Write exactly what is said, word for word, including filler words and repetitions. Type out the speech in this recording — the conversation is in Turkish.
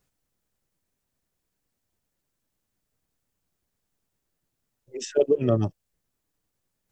Mi sa donna no.